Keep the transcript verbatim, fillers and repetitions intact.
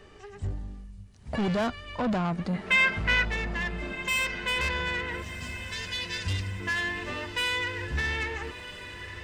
Kuda odavde?